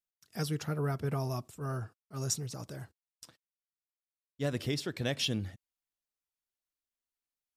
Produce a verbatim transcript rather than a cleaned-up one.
as we try to wrap it all up for our, our listeners out there. Yeah, the case for connection